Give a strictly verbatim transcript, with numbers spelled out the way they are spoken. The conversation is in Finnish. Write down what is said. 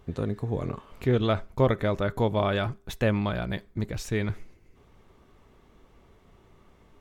Nyt on niinku huonoa. Kyllä, korkealta ja kovaa ja stemmaja, niin mikäs siinä?